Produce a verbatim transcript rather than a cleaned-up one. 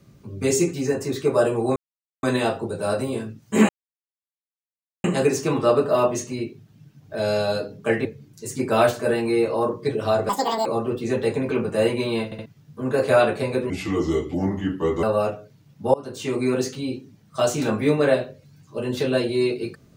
Basic चीज़ें थी उसके बारे में वो मैंने आपको बता दी हैं। अगर इसके मुताबिक आप इसकी कल्टी इसकी काश्त करेंगे और फिर हार और जो चीज़ें टेक्निकल बताई गई हैं उनका ख्याल रखेंगे तो इंशाल्लाह ज़ैतून की पैदावार बहुत अच्छी होगी और इसकी खासी लंबी उम्र है और इंशाल्लाह ये एक